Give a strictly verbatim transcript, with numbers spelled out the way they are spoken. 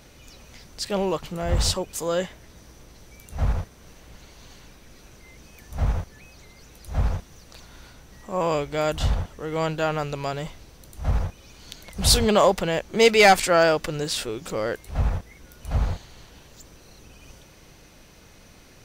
It's gonna look nice, hopefully. Oh god, we're going down on the money. I'm still gonna open it. Maybe after I open this food court.